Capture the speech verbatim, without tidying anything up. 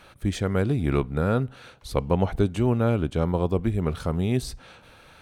في شمالي لبنان صب محتجون لجام غضبهم الخميس